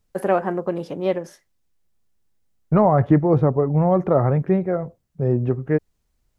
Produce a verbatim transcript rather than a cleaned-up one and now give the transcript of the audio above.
Estás trabajando con ingenieros. No, aquí, pues, o sea, pues, uno al trabajar en clínica, eh, yo creo que